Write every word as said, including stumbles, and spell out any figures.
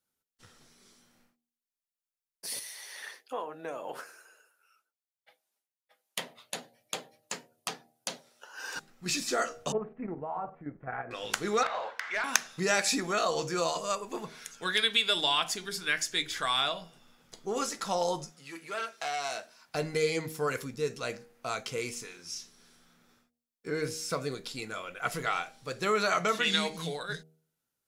Oh no. We should start hosting LawTube panels. We will. Yeah. We actually will. We'll do all that. We're going to be the LawTubers, the next big trial. What was it called? You, you had uh, a name for it if we did, like, uh, cases. It was something with Keno. And I forgot. But there was, I remember Keno you. Court?